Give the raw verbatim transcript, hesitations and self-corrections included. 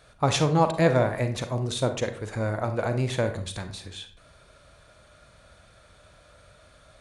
I shall not ever enter on the subject with her under any circumstances.